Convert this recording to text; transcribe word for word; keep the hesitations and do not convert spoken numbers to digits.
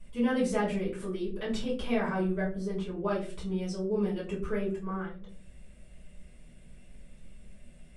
Do not exaggerate, Philippe, and take care how you represent your wife to me as a woman of depraved mind.